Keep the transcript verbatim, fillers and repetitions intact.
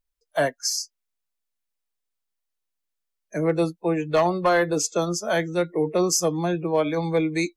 x. If it is pushed down by a distance x, the total submerged volume will be